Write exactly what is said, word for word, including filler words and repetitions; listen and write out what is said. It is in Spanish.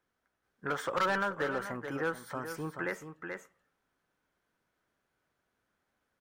Los órganos de los sentidos son simples